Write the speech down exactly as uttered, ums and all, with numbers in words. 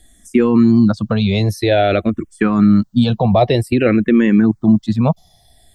La supervivencia, la construcción y el combate en sí realmente me, me gustó muchísimo.